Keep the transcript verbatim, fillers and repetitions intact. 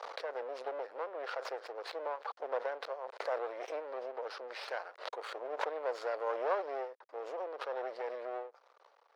کردم امروز با مهمان روی خط ارتباطی ما اومدن تا درباره این موضوع باشون بیشتر گفتگو می‌کنیم و زوایای موضوع مطالبه گری رو